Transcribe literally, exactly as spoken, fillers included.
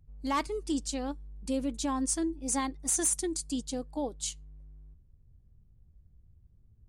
Latin teacher David Johnson is an assistant teacher coach.